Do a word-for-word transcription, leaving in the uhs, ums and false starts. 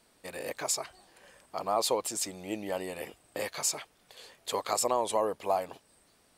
yɛde ɛkasa ana asɔ ɔte sɛ nnua nnua no yɛde ɛkasa to ɔkasa na nso reply no